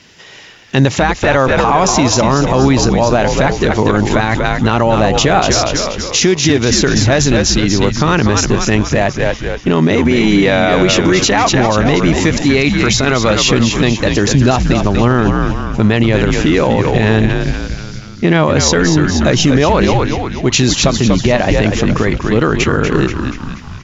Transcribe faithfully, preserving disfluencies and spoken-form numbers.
And the fact that our policies aren't always all that effective, or in fact not all that just, should give a certain hesitancy to economists to think that, you know, maybe uh, we should reach out more. Maybe fifty-eight percent of us shouldn't think that there's nothing to learn from any other field. And you know, a certain uh, humility, which is something you get, I think, from great literature,